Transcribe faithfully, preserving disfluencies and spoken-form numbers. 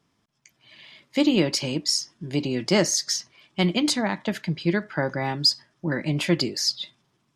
Videotapes, video discs, and interactive computer programs were introduced.